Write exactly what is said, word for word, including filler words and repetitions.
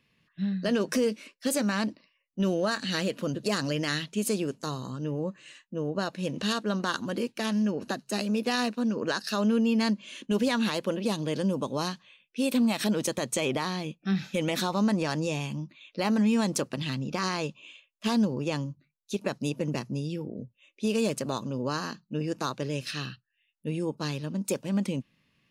แล้วหนูคือเข้าใจมั้ยหนูอะหาเหตุผลทุกอย่างเลยนะที่จะอยู่ต่อหนูหนูแบบเห็นภาพลำบากมาด้วยกันหนูตัดใจไม่ได้เพราะหนูรักเขานู่นนี่นั่นหนูพยายามหาเหตุผลทุกอย่างเลยแล้วหนูบอกว่าพี่ทำไงคะหนูจะตัดใจได้เห็นไหมคะว่ามันย้อนแย้งและมันไม่มีวันจบปัญหานี้ได้ถ้าหนูยังคิดแบบนี้เป็นแบบนี้อยู่พี่ก็อยากจะบอกหนูว่าหนูอยู่ต่อไปเลยค่ะหนูอยู่ไปแล้วมันเจ็บให้มันถึง